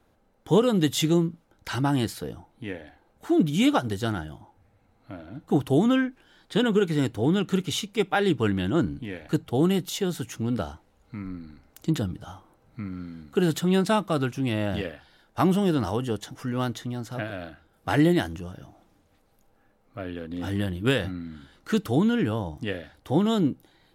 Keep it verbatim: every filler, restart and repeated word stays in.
벌었는데 지금 다 망했어요. 예. 그건 이해가 안 되잖아요. 예. 그 돈을 저는 그렇게 생각해요. 돈을 그렇게 쉽게 빨리 벌면은 예. 그 돈에 치여서 죽는다. 음. 진짜입니다. 음. 그래서 청년 사업가들 중에 예. 방송에도 나오죠. 훌륭한 청년 사업가. 예. 말년이 안 좋아요. 말년이. 말년이 왜? 음. 그 돈을요. 예. 돈은